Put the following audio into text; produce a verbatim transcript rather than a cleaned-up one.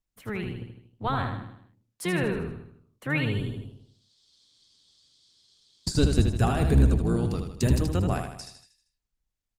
three. One, two, three. To dive into the world of dental delight.